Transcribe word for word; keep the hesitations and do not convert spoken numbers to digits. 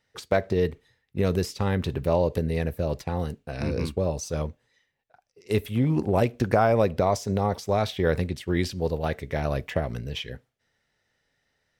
expected, you know, this time to develop in the N F L talent uh, mm-hmm. as well. So if you liked a guy like Dawson Knox last year, I think it's reasonable to like a guy like Trautman this year.